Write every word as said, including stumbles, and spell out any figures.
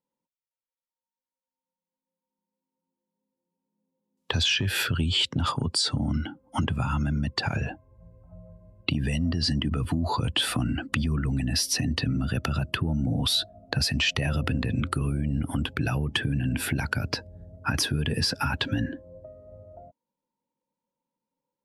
Das Schiff riecht nach Ozon und warmem Metall. Die Wände sind überwuchert von biolumineszentem Reparaturmoos, das in sterbenden Grün- und Blautönen flackert, als würde es atmen.